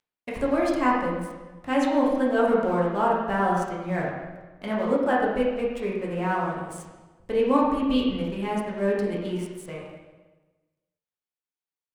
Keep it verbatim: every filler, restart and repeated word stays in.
If the worst happens, Kaiser will fling overboard a lot of ballast in Europe, and it will look like a big victory for the Allies, but he won't be beaten if he has the road to the east safe.